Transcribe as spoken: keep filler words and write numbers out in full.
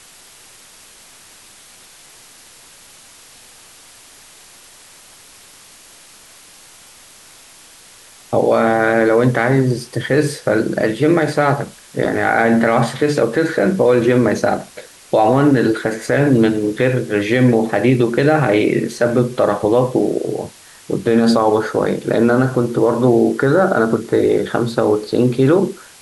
هو لو انت عايز تخس فالجيم هيساعدك، يعني انت لو عايز تخس او تدخن فهو الجيم هيساعدك. وعموما الخسان من غير جيم وحديد وكده هيسبب ترهلات و... والدنيا صعبة شوية، لأن أنا كنت برضو كده. أنا كنت خمسة وتسعين كيلو،